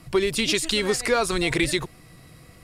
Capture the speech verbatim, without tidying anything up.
Политические высказывания критикуют